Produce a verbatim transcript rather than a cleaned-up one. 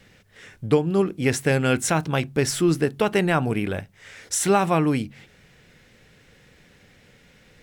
Domnul este înălțat mai pe sus de toate neamurile, slava lui